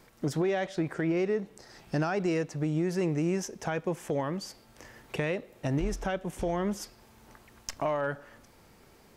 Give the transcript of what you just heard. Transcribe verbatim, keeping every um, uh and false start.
is we actually created an idea to be using these type of forms, okay? And these type of forms are